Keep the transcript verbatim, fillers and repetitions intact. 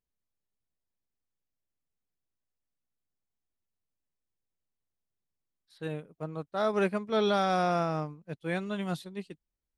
Sí, cuando estaba, por ejemplo, en la, estudiando animación digital,